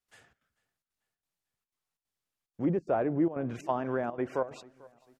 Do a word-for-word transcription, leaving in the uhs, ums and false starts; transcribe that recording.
we decided we wanted to define reality for ourselves.